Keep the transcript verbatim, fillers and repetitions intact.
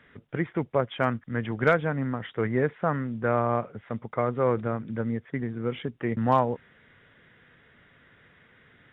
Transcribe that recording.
pristupačan među građanima, što jesam, da sam pokazao da, da mi je cilj izvršiti malo